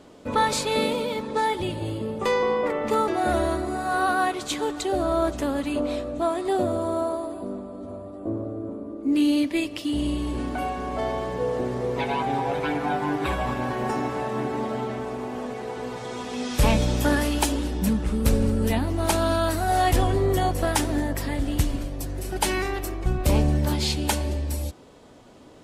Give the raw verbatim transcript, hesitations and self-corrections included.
পাশে পালি তোমার ছোট তরি বলো নেবে কি এক পাই নুপুর আমার অন্য পা খালি